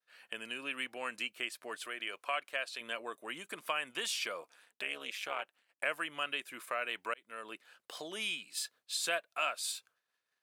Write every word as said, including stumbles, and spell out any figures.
and the newly reborn D K Sports Radio podcasting network, where you can find this show, Daily Shot, every Monday through Friday, bright and early. Please set us